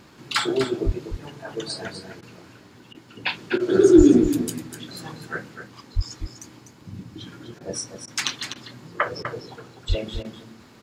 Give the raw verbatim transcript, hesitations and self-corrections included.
소고기도 하고 있어요. Change, change.